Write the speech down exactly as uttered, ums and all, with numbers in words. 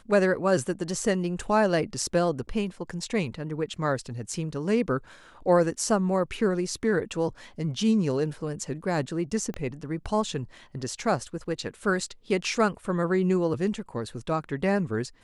Whether it was that the descending twilight dispelled the painful constraint under which Marston had seemed to labor, or that some more purely spiritual and genial influence had gradually dissipated the repulsion and distrust with which at first he had shrunk from a renewal of intercourse with Doctor Danvers,